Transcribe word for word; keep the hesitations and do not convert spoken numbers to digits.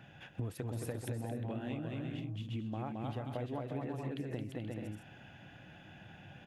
Você consegue tomar um banho de, de mar e já faz uma toalhazinha que tem, tem, tem.